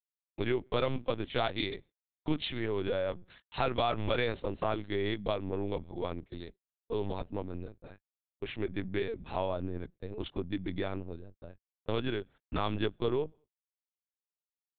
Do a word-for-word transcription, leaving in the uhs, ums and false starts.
मुझे परम पद चाहिए, कुछ भी हो जाए। अब हर बार मरे हैं संसार के, एक बार मरूंगा भगवान के लिए, तो महात्मा बन जाता है। उसमें दिव्य भाव आने लगते हैं, उसको दिव्य ज्ञान हो जाता है। समझ रहे? नाम जप करो,